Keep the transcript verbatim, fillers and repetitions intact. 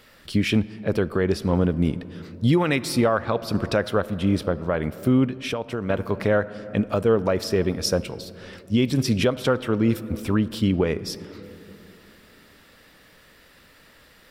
at their greatest moment of need. U N H C R helps and protects refugees by providing food, shelter, medical care, and other life-saving essentials. The agency jumpstarts relief in three key ways.